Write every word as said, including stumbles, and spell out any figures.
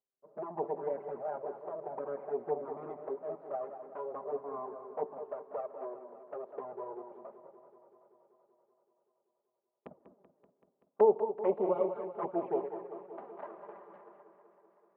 Numbers that we actually have with something that actually gives you meaningful insight on the overall OpenStack platform from a scalability perspective. Cool. Thank you, guys. I appreciate it.